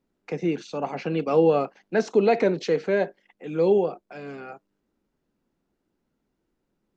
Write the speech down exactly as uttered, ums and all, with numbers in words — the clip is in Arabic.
كتير الصراحه، عشان يبقى هو الناس كلها كانت شايفاه اللي هو آه